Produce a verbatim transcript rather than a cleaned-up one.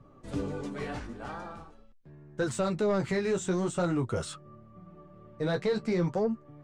Del Santo Evangelio según San Lucas. En aquel tiempo,